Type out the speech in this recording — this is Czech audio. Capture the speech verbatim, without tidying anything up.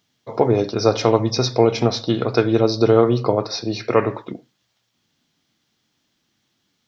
Odpověď začalo více společností otevírat zdrojový kód svých produktů.